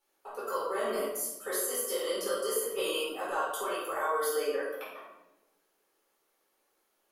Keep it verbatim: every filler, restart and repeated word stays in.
Tropical remnants persisted until dissipating about twenty-four hours later.